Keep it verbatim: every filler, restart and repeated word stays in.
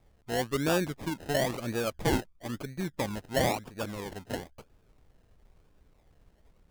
who have been known to keep frogs under a pillow and seduce them with rods to get rid of the pillow.